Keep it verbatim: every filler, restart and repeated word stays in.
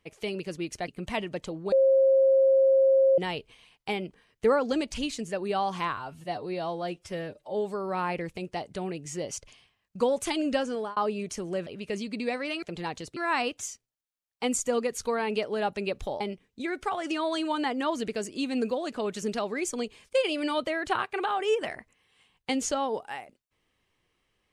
thing because we expect competitive, but to win night. And there are limitations that we all have that we all like to override or think that don't exist. Goaltending doesn't allow you to live because you could do everything for them to not just be right and still get scored on, get lit up, and get pulled. And you're probably the only one that knows it because even the goalie coaches until recently, they didn't even know what they were talking about either. And so